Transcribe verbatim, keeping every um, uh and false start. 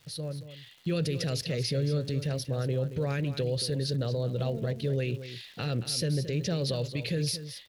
on Your Details, Casey, or Your Details, Marnie, or Bryony Dawson is another one that I'll regularly um, send the details of, because